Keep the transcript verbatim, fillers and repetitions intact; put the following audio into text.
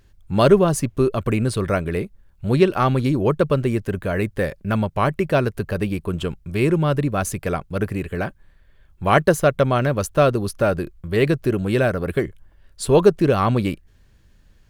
மறுவாசிப்பு அப்படின்னு சொல்றாங்களே, முயல் ஆமையை ஓட்டப்பந்தயத்திற்கு அழைத்த நம்ம பாட்டி காலத்து கதையை கொஞ்சம் வேறு மாதிரி வாசிக்கலாம் வருகிறீர்களா. வாட்டசாட்டமான வஸ்தாது உஸ்தாது வேகத்திரு முயலார் அவர்கள் சோகத்திரு ஆமையை